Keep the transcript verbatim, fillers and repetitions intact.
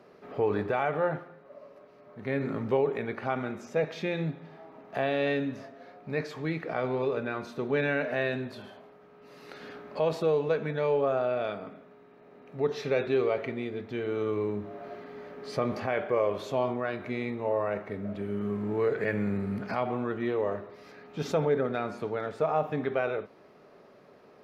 Holy Diver. Again, vote in the comments section, and next week I will announce the winner. And also let me know uh, what should I do. I can either do some type of song ranking, or I can do an album review, or just some way to announce the winner. So I'll think about it.